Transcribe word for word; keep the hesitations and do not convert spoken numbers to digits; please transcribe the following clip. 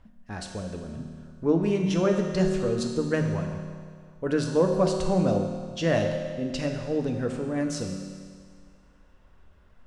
asked one of the women. "Will we enjoy the death throes of the Red One? Or does Lorquas Tomel, Jed, intend holding her for ransom?"